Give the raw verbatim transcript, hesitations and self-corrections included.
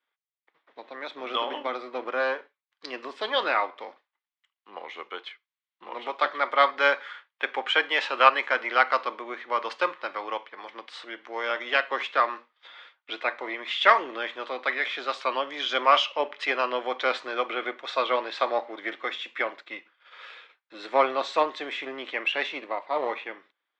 Natomiast może no. to być bardzo dobre, niedocenione auto. Może być. Może no bo być. Tak naprawdę te poprzednie sedany Cadillaca to były chyba dostępne w Europie. Można to sobie było jak, jakoś tam, że tak powiem, ściągnąć. No to tak jak się zastanowisz, że masz opcję na nowoczesny, dobrze wyposażony samochód wielkości piątki z wolnossącym silnikiem sześć i dwa V osiem,